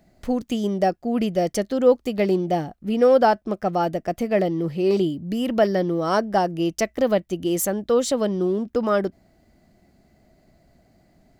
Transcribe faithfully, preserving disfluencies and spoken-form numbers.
ಸ್ಫೂರ್ತಿಯಿಂದ ಕೂಡಿದ ಚತುರೋಕ್ತಿಗಳಿಂದ ವಿನೋದಾತ್ಮಕವಾದ ಕಥೆಗಳನ್ನು ಹೇಳಿ ಬೀರ್ಬಲನು ಆಗಾಗ್ಗೆ ಚಕ್ರವರ್ತಿಗೆ ಸಂತೋಷವನ್ನು ಉಂಟುಮಾಡು